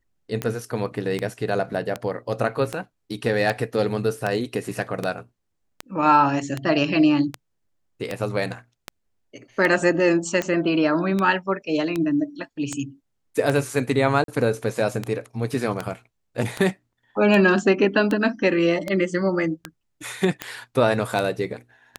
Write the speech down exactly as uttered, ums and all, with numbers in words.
Y entonces como que le digas que ir a la playa por otra cosa y que vea que todo el mundo está ahí y que sí se acordaron. Wow, eso estaría genial. Sí, esa es buena. Pero se, te- se sentiría muy mal porque ella le intenta que la felicite. Sí, o sea, se sentiría mal, pero después se va a sentir muchísimo mejor. Bueno, no sé qué tanto nos querría en ese momento. Toda enojada llega.